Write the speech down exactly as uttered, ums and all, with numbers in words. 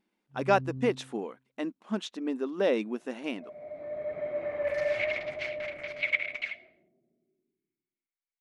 I got the pitchfork and punched him in the leg with the handle.